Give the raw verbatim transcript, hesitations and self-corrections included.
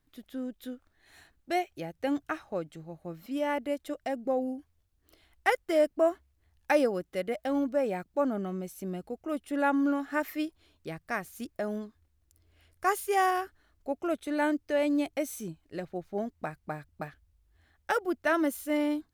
tututu be yeate ŋu axɔ dzoxɔxɔ vi aɖe tso egbɔ wu. Etee kpɔ eye wòte ɖe eŋu be yeakpɔ nɔnɔme si me koklotsu la mlɔ hafi yeaka asi eŋu. Kasia koklotsu la ŋutɔe nye esi le ƒoƒom kpakpakpa. Ebu tame sẽe